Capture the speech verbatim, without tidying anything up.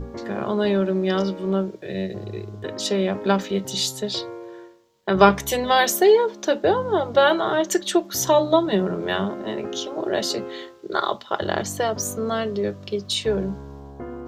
Ona yorum yaz, buna e, şey yap, laf yetiştir. Yani vaktin varsa yap tabii, ama ben artık çok sallamıyorum ya. Yani kim uğraşacak? Ne yaparlarsa yapsınlar diyor, geçiyorum.